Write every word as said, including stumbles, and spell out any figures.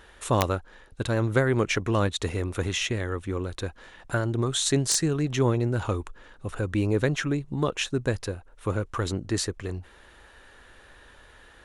Father, that I am very much obliged to him for his share of your letter, and most sincerely join in the hope of her being eventually much the better for her present discipline.